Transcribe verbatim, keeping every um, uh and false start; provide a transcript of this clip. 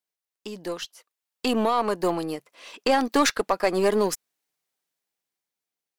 И дождь, и мамы дома нет, и Антошка пока не вернулся.